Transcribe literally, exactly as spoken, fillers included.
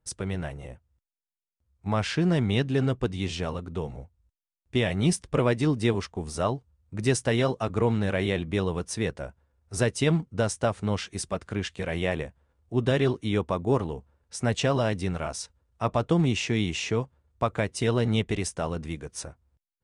Вспоминание. Машина медленно подъезжала к дому. Пианист проводил девушку в зал, где стоял огромный рояль белого цвета, затем, достав нож из-под крышки рояля, ударил ее по горлу, сначала один раз, а потом еще и еще, пока тело не перестало двигаться.